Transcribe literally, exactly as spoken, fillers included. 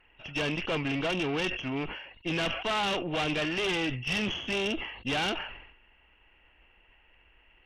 tujaandika mlinganyo wetu, inafaa uangalie jinsi ya